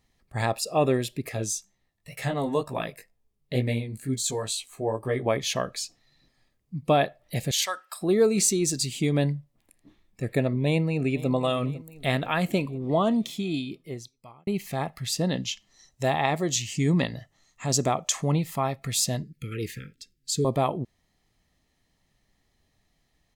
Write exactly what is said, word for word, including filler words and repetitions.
Perhaps others because they kind of look like a main food source for great white sharks. But if a shark clearly sees it's a human, they're going to mainly leave them alone. And I think one key is body fat percentage. The average human has about twenty-five percent body fat. So about